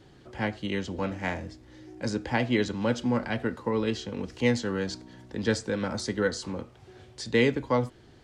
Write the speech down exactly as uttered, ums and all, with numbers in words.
pack years one has, as a pack year is a much more accurate correlation with cancer risk than just the amount of cigarettes smoked. Today, the qualification